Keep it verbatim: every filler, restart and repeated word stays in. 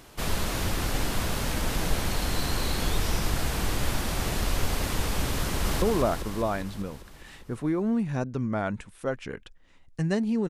No lack of lion's milk, if we only had the man to fetch it, and then he would